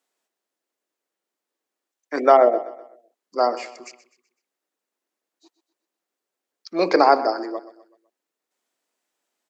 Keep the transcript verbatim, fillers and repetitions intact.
لا لا لا ما شفتوش. ممكن اعدي عليه بقى.